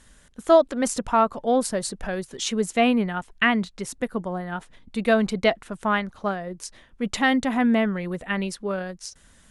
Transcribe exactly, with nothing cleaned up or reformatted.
The thought that Mister Parker also supposed that she was vain enough and despicable enough to go into debt for fine clothes returned to her memory with Annie's words.